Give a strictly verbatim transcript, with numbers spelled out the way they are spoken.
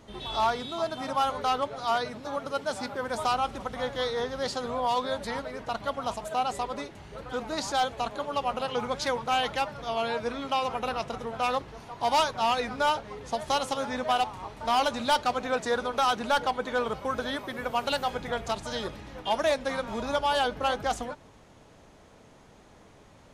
ഇന്ന് തന്നെ തീരുമാനമുണ്ടാകും. ഇന്നുകൊണ്ട് തന്നെ സി പി എമ്മിന്റെ സ്ഥാനാർത്ഥി പട്ടികയ്ക്ക് ഏകദേശം രൂപമാവുകയും ചെയ്യും. ഇനി തർക്കമുള്ള സംസ്ഥാന സമിതി നിർദ്ദേശിച്ചാലും തർക്കമുള്ള മണ്ഡലങ്ങൾ ഒരുപക്ഷെ ഉണ്ടായേക്കാം. വിരലുണ്ടാവുന്ന മണ്ഡലങ്ങൾ അത്തരത്തിലുണ്ടാകും. അവ ഇന്ന് സംസ്ഥാന സമിതി തീരുമാനം, നാളെ ജില്ലാ കമ്മിറ്റികൾ ചേരുന്നുണ്ട്. ആ ജില്ലാ കമ്മിറ്റികൾ റിപ്പോർട്ട് ചെയ്യും. പിന്നീട് മണ്ഡലം കമ്മിറ്റികൾ ചർച്ച ചെയ്യും. അവിടെ എന്തെങ്കിലും ഗുരുതരമായ അഭിപ്രായ വ്യത്യാസം